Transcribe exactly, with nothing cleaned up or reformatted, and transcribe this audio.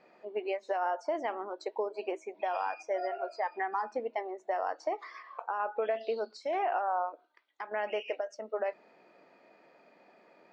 Ingredients দেওয়া আছে, যেমন হচ্ছে কোজিক অ্যাসিড দেওয়া আছে, দেন হচ্ছে আপনার মাল্টিভিটামিনস দেওয়া আছে। প্রোডাক্টটি হচ্ছে আপনারা দেখতে পাচ্ছেন প্রোডাক্ট